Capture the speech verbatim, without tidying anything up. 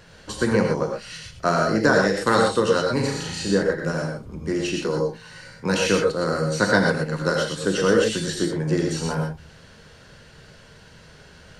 Просто не было. А, и да, я эту фразу тоже отметил для себя, когда перечитывал насчет э, сокамерников, да, что все человечество действительно делится на